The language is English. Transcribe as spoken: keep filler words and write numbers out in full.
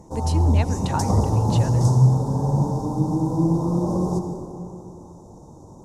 The two never tired of each other.